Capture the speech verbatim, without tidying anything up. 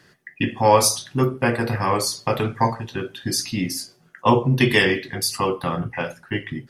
He paused, looked back at the house, button-pocketed his keys, opened the gate and strode down the path quickly.